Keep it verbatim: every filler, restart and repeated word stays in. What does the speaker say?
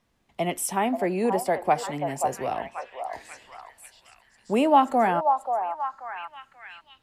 And it's time for you to start questioning this as well. We walk around